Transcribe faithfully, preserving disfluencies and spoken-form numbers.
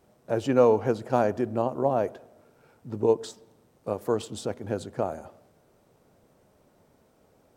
As you know, Hezekiah did not write the books, uh, First and Second Hezekiah.